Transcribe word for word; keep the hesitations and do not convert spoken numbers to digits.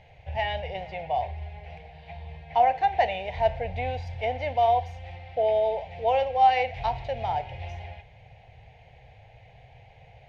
Japan engine valve. Our company has produced engine valves for worldwide aftermarket.